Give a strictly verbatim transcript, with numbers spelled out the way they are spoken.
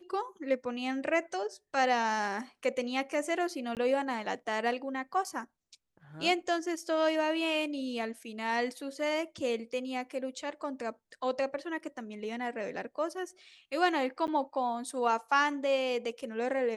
le ponían retos para que tenía que hacer o si no lo iban a delatar alguna cosa. Y Ajá. entonces todo iba bien y al final sucede que él tenía que luchar contra otra persona que también le iban a revelar cosas. Y bueno, él como con su afán de, de que no le rele-